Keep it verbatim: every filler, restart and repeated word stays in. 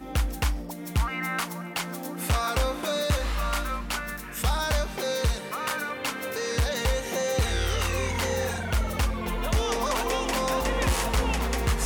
Far away, far away. Yeah, yeah, yeah. Oh, oh, oh.